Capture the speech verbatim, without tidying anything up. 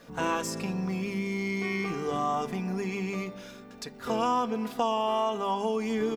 asking me lovingly to come and follow you.